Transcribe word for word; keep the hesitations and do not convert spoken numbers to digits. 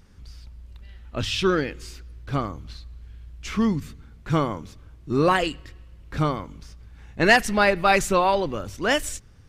Assurance comes. Truth comes. Light comes. And that's my advice to all of us. Let's